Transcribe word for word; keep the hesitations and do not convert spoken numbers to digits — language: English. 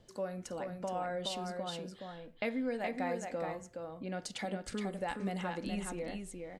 going to like going bars, to, like, bars she was going, she was going everywhere that, everywhere guys, that go, guys go, you know, to try, you know, to, prove to prove that men have it easier. Have it easier.